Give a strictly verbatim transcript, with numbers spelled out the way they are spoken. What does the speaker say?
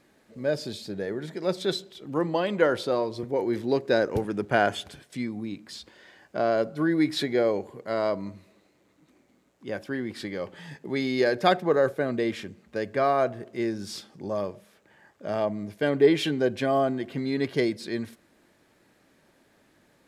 message today. We're just let's just remind ourselves of what we've looked at over the past few weeks. Uh, three weeks ago, um, yeah, three weeks ago, we uh, talked about our foundation, that God is love. Um, the foundation that John communicates in